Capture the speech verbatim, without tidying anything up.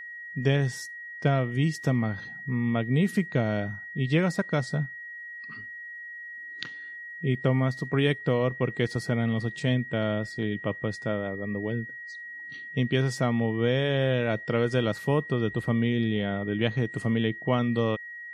de esta vista mag- magnífica y llegas a casa y tomas tu proyector, porque estos eran los ochentas y el papá está dando vueltas, y empiezas a mover a través de las fotos de tu familia, del viaje de tu familia, y cuando